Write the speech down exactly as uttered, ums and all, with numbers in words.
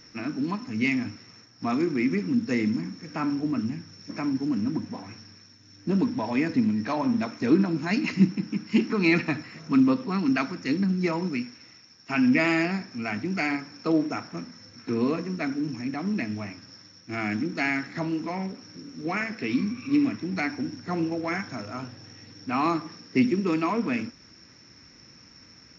nó cũng mất thời gian rồi. Mà quý vị biết mình tìm á, cái tâm của mình á, cái tâm của mình nó bực bội. Nó bực bội á, thì mình coi mình đọc chữ nó không thấy. Có nghĩa là mình bực quá, mình đọc cái chữ nó không vô quý vị. Thành ra á, là chúng ta tu tập á, cửa chúng ta cũng phải đóng đàng hoàng. À, chúng ta không có quá kỹ, nhưng mà chúng ta cũng không có quá thờ ơ. Đó, thì chúng tôi nói về